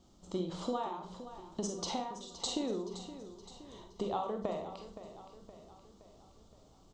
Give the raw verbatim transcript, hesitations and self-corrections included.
The flap is attached to the outer bag.